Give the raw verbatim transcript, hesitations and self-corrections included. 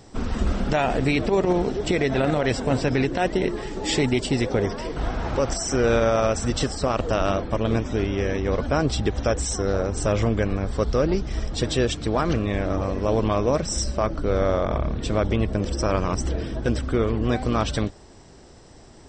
Da, viitorul cere de la noi responsabilitate și decizii corecte. Poți să, să decizi soarta Parlamentului European și deputații să, să ajungă în fotolii și acești oameni, la urma lor, să facă ceva bine pentru țara noastră. Pentru că noi cunoaștem